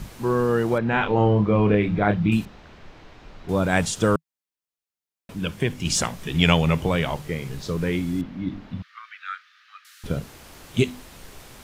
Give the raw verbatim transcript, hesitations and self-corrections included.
Brr, it wasn't that long ago they got beat. Well, that stirred the fifty-something, you know, in a playoff game. And so they... You, you probably not want to get